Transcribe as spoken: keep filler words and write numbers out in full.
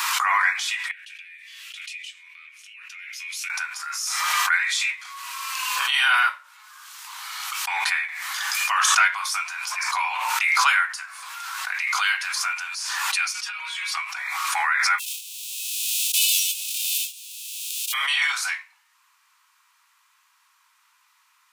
Wrong and sheep here today to teach you about four times those sentences. Ready, sheep? Yeah. Okay. First type of sentence is called declarative. A declarative sentence just tells you something. For example, music.